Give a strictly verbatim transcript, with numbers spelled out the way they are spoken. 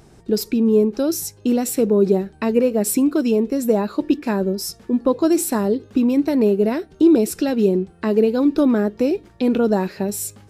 los pimientos y la cebolla. Agrega cinco dientes de ajo picados, un poco de sal, pimienta negra y mezcla bien. Agrega un tomate en rodajas.